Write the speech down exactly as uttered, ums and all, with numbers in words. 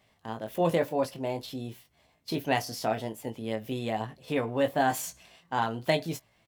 uh, the fourth Air Force Command Chief, Chief Master Sergeant Cynthia Villa, here with us. Um, thank you